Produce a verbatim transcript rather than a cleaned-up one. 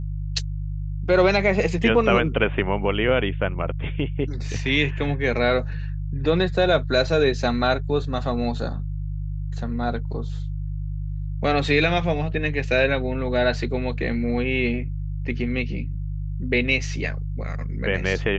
Pero ven acá, ese, ese Yo tipo, estaba n- entre Simón Bolívar y San Martín. sí, es como que raro. ¿Dónde está la plaza de San Marcos más famosa? San Marcos. Bueno, sí, la más famosa tiene que estar en algún lugar así como que muy tiquismiqui. Venecia. Bueno, Venecia. Venecia,